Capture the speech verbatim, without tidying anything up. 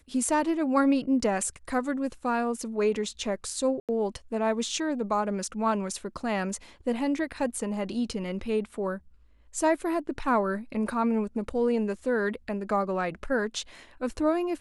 He sat at a worm-eaten desk, covered with files of waiters' checks so old that I was sure the bottomest one was for clams that Hendrik Hudson had eaten and paid for. Cypher had the power, in common with Napoleon the Third and the goggle-eyed Perch, of throwing a